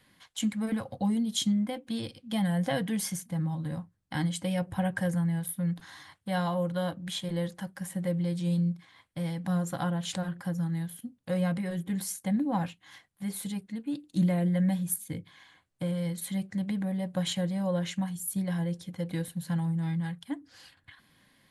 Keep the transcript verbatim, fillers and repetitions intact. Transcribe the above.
Çünkü böyle oyun içinde bir genelde ödül sistemi oluyor. Yani işte ya para kazanıyorsun ya orada bir şeyleri takas edebileceğin e, bazı araçlar kazanıyorsun. Ö- Ya bir ödül sistemi var ve sürekli bir ilerleme hissi, e, sürekli bir böyle başarıya ulaşma hissiyle hareket ediyorsun sen oyun oynarken.